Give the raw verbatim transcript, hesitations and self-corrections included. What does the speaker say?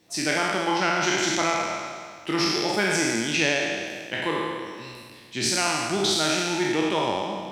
tak nám to možná může připadat trošku ofenzivní, že, jako, že se nám Bůh snaží mluvit do toho,